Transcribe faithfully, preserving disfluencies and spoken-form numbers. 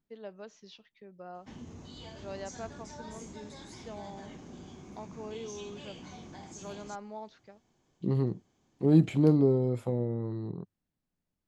Et là-bas, c'est sûr que bah, genre, il n'y a pas forcément de soucis en, en Corée ou au Japon. Genre, il y en a moins en tout cas. Mhm. Oui, puis même, euh, enfin,